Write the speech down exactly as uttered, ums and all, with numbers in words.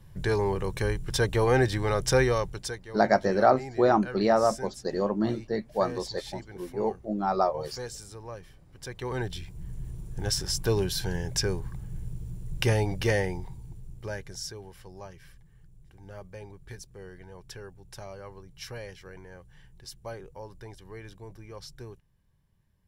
La catedral fue ampliada posteriormente cuando se construyó un ala oeste. Gang, gang, black and silver for life. Do not bang with Pittsburgh and their terrible tie. Y'all really trash right now. Despite all the things the Raiders going through, y'all still